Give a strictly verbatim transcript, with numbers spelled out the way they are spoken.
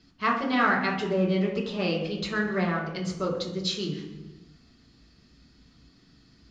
Half an hour after they had entered the cave he turned round and spoke to the chief.